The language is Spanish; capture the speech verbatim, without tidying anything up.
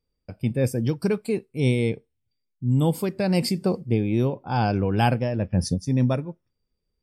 Qué interesante. Yo creo que eh, no fue tan éxito debido a lo larga de la canción. Sin embargo,